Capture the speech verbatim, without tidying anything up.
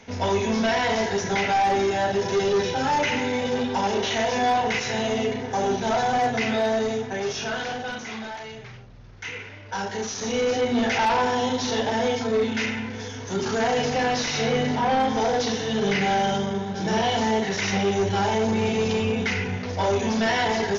Oh, you mad cause nobody ever did it like me. All you care I would take, all the love I made. Are you trying to find somebody? I could see it in your eyes, you're angry. Regret got shit on what you feeling now. Mad cause you like me. Oh, you mad cause